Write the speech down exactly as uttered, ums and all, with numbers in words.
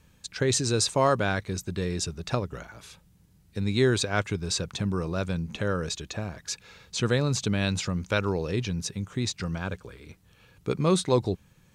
traces as far back as the days of the telegraph. In the years after the September eleventh terrorist attacks, surveillance demands from federal agents increased dramatically, but most local